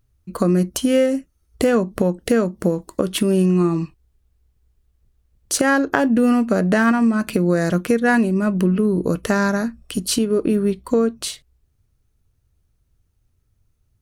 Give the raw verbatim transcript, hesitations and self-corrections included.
kome tye te opok te opok ocung i ngom. Cal adunu pa dano ma kiwero ki rangi ma bulu otara kicibo i wi koc.